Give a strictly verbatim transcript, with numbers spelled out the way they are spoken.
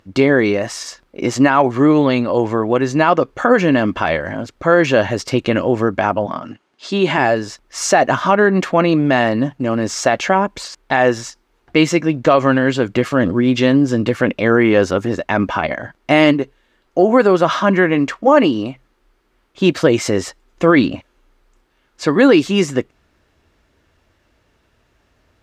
Darius is now ruling over what is now the Persian Empire, as Persia has taken over Babylon. He has set one hundred twenty men, known as satraps, as basically governors of different regions and different areas of his empire. And over those one hundred twenty, he places three. So really, he's the